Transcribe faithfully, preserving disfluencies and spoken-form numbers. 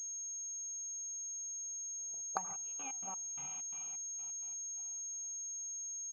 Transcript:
Последняя волна.